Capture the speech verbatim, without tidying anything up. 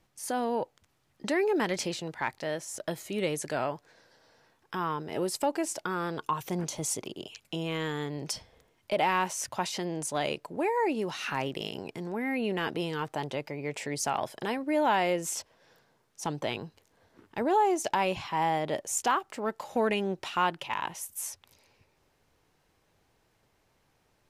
So during a meditation practice a few days ago, um, it was focused on authenticity, and it asks questions like, where are you hiding and where are you not being authentic or your true self? And I realized something. I realized I had stopped recording podcasts.